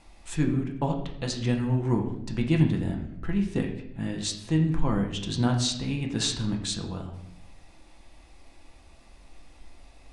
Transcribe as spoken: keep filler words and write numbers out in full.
Food ought, as a general rule, to be given to them pretty thick, as thin porridge does not stay the stomach so well.